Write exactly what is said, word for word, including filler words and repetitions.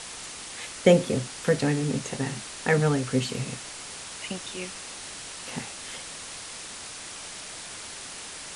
Thank you for joining me today. I really appreciate it. Thank you. Okay.